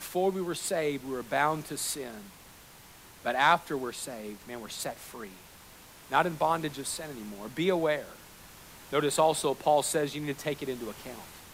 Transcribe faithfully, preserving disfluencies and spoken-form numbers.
Before we were saved, we were bound to sin. But after we're saved, man, we're set free. Not in bondage of sin anymore. Be aware. Notice also Paul says you need to take it into account.